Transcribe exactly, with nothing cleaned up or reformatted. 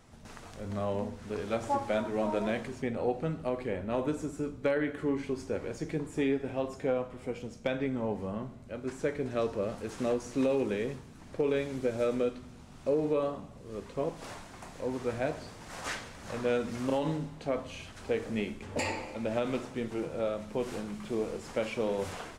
And now the elastic band around the neck has been opened. Okay, now this is a very crucial step. As you can see, the healthcare professional is bending over, and the second helper is now slowly pulling the helmet over the top, over the head, in a non-touch technique. And the helmet's been uh, put into a special